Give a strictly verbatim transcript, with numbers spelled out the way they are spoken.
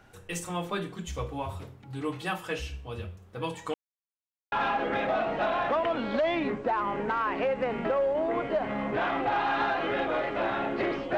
extrêmement froid, du coup tu vas pouvoir de l'eau bien fraîche, on va dire. D'abord tu commences.